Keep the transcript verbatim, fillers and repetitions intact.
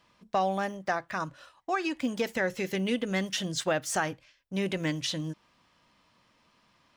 boland dot com. Or you can get there through the New Dimensions website, New Dimensions.